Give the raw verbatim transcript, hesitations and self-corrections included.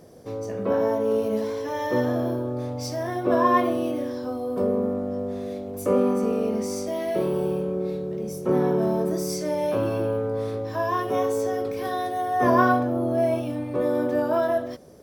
Somebody to have, somebody to hold. It's easy to say, but it's never the same. I guess I kinda love the way you know